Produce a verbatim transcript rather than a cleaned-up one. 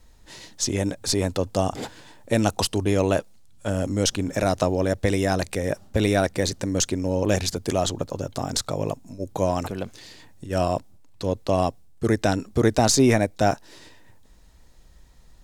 siihen, siihen tota ennakkostudiolle myöskin erätauolla ja pelin jälkeen. Ja pelin jälkeen sitten myöskin nuo lehdistötilaisuudet otetaan ensi kaudella mukaan. Kyllä. Ja tuota, pyritään, pyritään siihen, että